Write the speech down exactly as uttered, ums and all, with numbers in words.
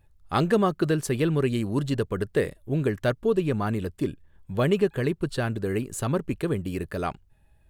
அங்கமாக்குதல் செயல்முறையை ஊர்ஜிதப்படுத்த உங்கள் தற்போதைய மாநிலத்தில் வணிக களைப்புச் சான்றிதழை சமர்ப்பிக்க வேண்டியிருக்கலாம்.